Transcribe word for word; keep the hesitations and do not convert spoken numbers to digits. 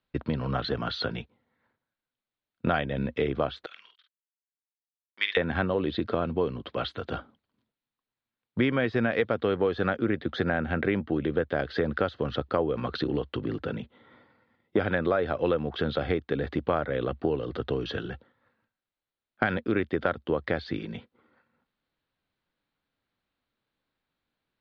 minun asemassani. Nainen ei vastannut. Miten hän olisikaan voinut vastata? Viimeisenä epätoivoisena yrityksenään hän rimpuili vetääkseen kasvonsa kauemmaksi ulottuviltani, ja hänen laiha olemuksensa heittelehti paareilla puolelta toiselle. Hän yritti tarttua käsiini.